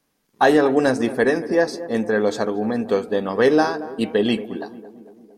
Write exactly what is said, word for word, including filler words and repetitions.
Hay algunas diferencias entre los argumentos de novela y película.